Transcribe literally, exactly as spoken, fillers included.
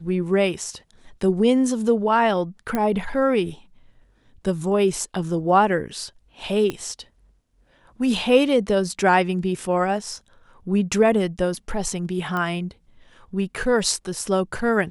We raced. The winds of the wild cried, hurry. The voice of the waters, haste. We hated those driving before us. We dreaded those pressing behind. We cursed the slow current